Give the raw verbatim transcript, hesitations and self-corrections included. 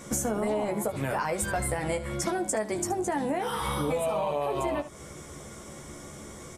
네, 그래서 네. 그 아이스박스 안에 천 원짜리 천장을 해서 편지를